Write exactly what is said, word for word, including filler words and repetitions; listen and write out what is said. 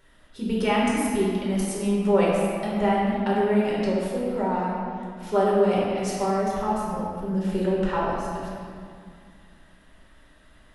He began to speak in a singing voice, and then, uttering a doleful cry, fled away as far as possible from the fatal palace of